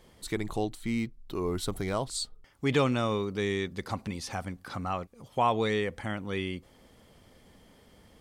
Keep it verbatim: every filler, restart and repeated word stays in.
is getting cold feet or something else? We don't know. The, the companies haven't come out. Huawei apparently